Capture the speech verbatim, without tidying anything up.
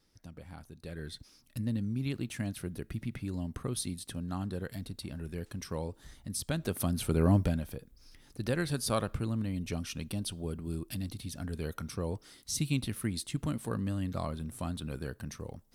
on behalf of the debtors, and then immediately transferred their P P P loan proceeds to a non-debtor entity under their control and spent the funds for their own benefit. The debtors had sought a preliminary injunction against Woodwoo and entities under their control, seeking to freeze two point four million dollars in funds under their control.